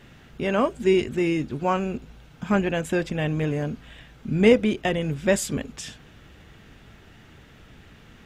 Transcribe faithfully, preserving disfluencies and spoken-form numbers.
You know, the, the one hundred thirty-nine million may be an investment